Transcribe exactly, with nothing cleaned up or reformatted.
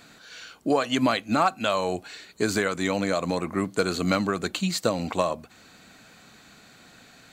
What you might not know is they are the only automotive group that is a member of the Keystone Club.